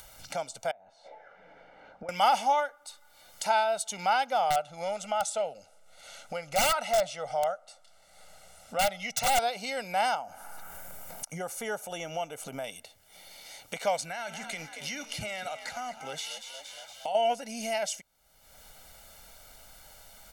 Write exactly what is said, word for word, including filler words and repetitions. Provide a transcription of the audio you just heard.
comes to pass. When my heart ties to my God who owns my soul, when God has your heart, right, and you tie that here now, you're fearfully and wonderfully made. Because now you can you can accomplish all that he has for you.